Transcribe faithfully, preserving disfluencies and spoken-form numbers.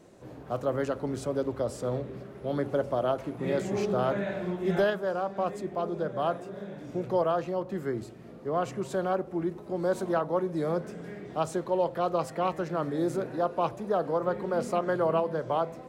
através da Comissão de Educação, um homem preparado que conhece o Estado e deverá participar do debate com coragem e altivez. Eu acho que o cenário político começa de agora em diante a ser colocado as cartas na mesa e a partir de agora vai começar a melhorar o debate